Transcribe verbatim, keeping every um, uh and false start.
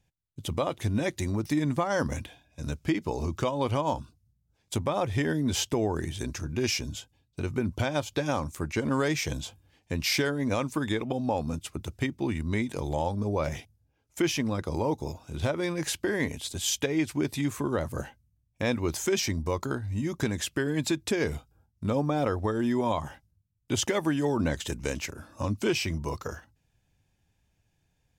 It's about connecting with the environment and the people who call it home. It's about hearing the stories and traditions that have been passed down for generations and sharing unforgettable moments with the people you meet along the way. Fishing like a local is having an experience that stays with you forever. And with Fishing Booker, you can experience it too, no matter where you are. Discover your next adventure on Fishing Booker.